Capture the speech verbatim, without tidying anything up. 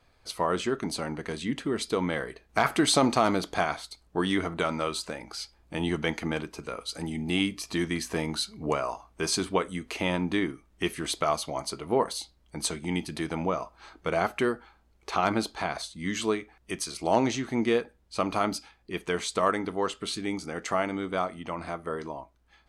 as far as you're concerned, because you two are still married. After some time has passed where you have done those things and you have been committed to those, and you need to do these things well. This is what you can do if your spouse wants a divorce. And so you need to do them well. But after time has passed, usually it's as long as you can get. Sometimes if they're starting divorce proceedings and they're trying to move out, you don't have very long.